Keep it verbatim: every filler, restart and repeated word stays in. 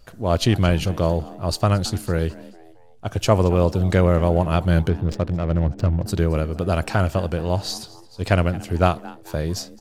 Well, I achieved my original goal. I was financially free. I could travel the world and go wherever I want. I had my own business. I didn't have anyone to tell me what to do or whatever. But then I kind of felt a bit lost. So I kind of went through that phase.